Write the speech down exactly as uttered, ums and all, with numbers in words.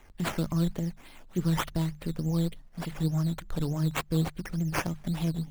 As for Arthur, he rushed back through the wood as if he wanted to put a wide space between himself and Hetty.